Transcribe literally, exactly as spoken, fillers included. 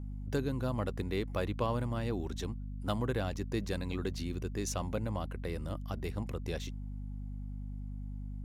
സിദ്ധഗംഗാ മഠത്തിന്റെ പരിപാവനമായ ഊർജ്ജം നമ്മുടെ രാജ്യത്തെ ജനങ്ങളുടെ ജീവിതത്തെ സമ്പന്നമാക്കട്ടെയെന്ന് അദ്ദേഹം പ്രത്യാശിച്ചു.